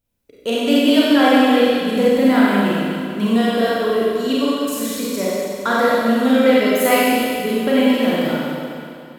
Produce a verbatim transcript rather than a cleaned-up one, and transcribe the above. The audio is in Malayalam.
എന്തെങ്കിലും കാര്യങ്ങളിൽ വിദഗ്ധനാണെങ്കിൽ, നിങ്ങൾക്ക് ഒരു ഇ-ബുക്ക് സൃഷ്ടിച്ച് അത് നിങ്ങളുടെ വെബ്‌സൈറ്റിൽ വിൽപ്പനയ്ക്ക് നൽകാം.